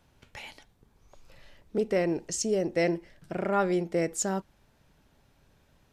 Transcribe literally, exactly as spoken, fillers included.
Miten sienten ravinteet saa